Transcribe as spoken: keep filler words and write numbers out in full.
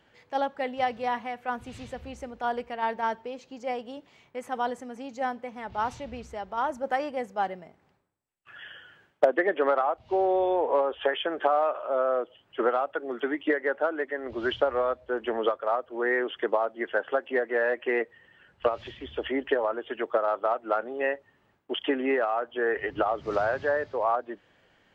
तलब कर लिया गया है। फ्रांसीसी सफ़ीर से मुतालिक करारदाद पेश की जाएगी। इस हवाले से मज़ीद जानते हैं अब्बास शबीर से। अब्बास, बताइएगा इस बारे में। देखिए, जुमेरात को सेशन था, जुमेरात तक मुलतवी किया गया था, लेकिन गुज़िश्ता रात जो मुज़ाकरात हुए उसके बाद ये फैसला किया गया है कि फ्रांसीसी सफ़ीर के हवाले से जो करारदाद लानी है उसके लिए आज इजलास बुलाया जाए। तो आज